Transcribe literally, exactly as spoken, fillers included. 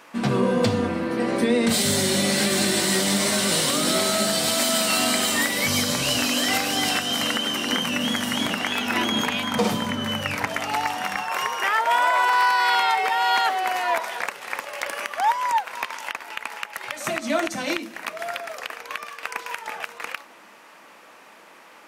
Signor Chai.